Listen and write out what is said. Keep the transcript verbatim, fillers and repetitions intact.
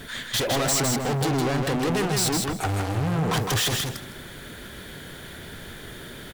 Že ona si len oddelí len ten jeden zub a to všetko.